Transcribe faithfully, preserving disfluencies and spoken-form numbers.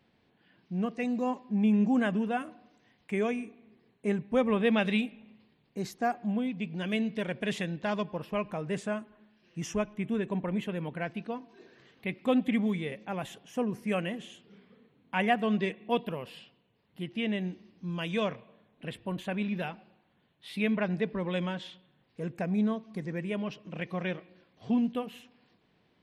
No tengo ninguna duda que hoy el pueblo de Madrid está muy dignamente representado por su alcaldesa y su actitud de compromiso democrático, que contribuye a las soluciones allá donde otros, que tienen mayor responsabilidad, siembran de problemas el camino que deberíamos recorrer juntos